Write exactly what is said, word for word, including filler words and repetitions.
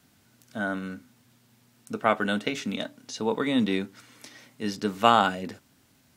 um, the proper notation yet. So what we're going to do is divide